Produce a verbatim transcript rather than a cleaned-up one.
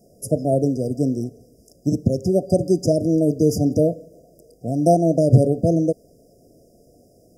రాయడం జరిగింది. ఇది ప్రతి ఒక్కరికి చేరాలనే ఉద్దేశంతో వంద నూట యాభై రూపాయలు